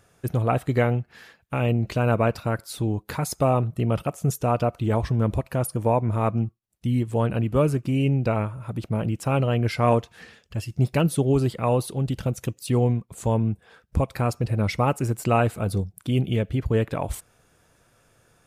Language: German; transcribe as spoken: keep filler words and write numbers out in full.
ist noch live gegangen. Ein kleiner Beitrag zu Casper, dem Matratzen-Startup, die ja auch schon mal im Podcast geworben haben. Die wollen an die Börse gehen. Da habe ich mal in die Zahlen reingeschaut. Das sieht nicht ganz so rosig aus. Und die Transkription vom Podcast mit Henna Schwarz ist jetzt live. Also gehen E R P-Projekte auch